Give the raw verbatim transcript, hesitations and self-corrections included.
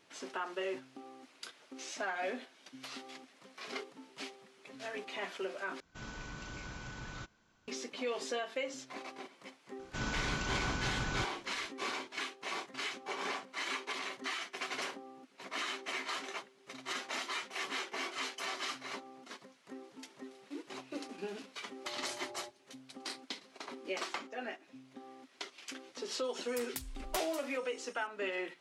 bits of bamboo. So get very careful of our secure surface. Yes, you've done it. To saw through all of your bits of bamboo.